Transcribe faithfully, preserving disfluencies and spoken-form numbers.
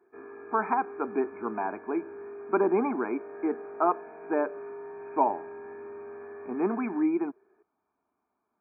perhaps a bit dramatically, but at any rate, it upsets Saul. And then we read in